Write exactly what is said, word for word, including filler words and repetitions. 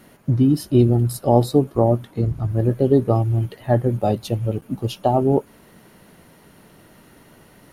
These events also brought in a military government headed by General Gustavo Adolfo Frei.